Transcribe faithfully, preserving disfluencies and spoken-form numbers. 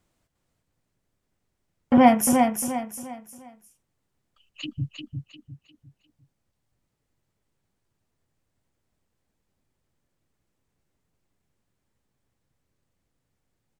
Evet, evet, evet, evet, evet.